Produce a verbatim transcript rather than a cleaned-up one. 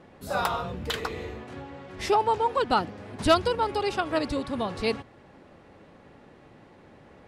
সোম মঙ্গলবার যন্তর মন্তরে সংগ্রামী যৌথ মঞ্চের